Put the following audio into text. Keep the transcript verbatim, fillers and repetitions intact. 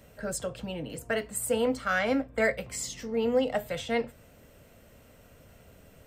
coastal communities, but at the same time, they're extremely efficient